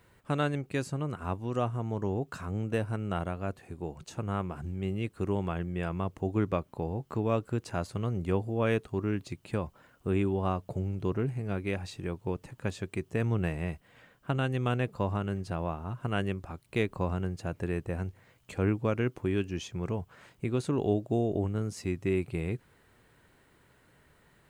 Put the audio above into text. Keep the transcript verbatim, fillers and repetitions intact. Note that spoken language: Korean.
하나님께서는 아브라함으로 강대한 나라가 되고 천하 만민이 그로 말미암아 복을 받고 그와 그 자손은 여호와의 도를 지켜 의와 공도를 행하게 하시려고 택하셨기 때문에 하나님 안에 거하는 자와 하나님 밖에 거하는 자들에 대한 결과를 보여주시므로 이것을 오고 오는 세대에게